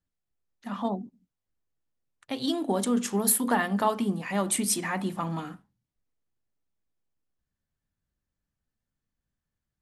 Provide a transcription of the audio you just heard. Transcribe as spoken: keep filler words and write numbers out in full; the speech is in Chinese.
然后，哎，英国就是除了苏格兰高地，你还有去其他地方吗？